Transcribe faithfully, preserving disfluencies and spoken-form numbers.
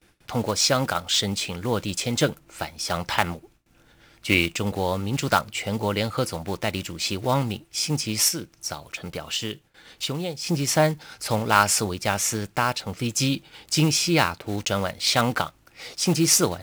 通过香港申请落地签证返乡探母。据中国民主党全国联合总部代理主席汪敏星期四早晨表示，熊燕星期三从拉斯维加斯搭乘飞机，经西雅图转往香港，星期四晚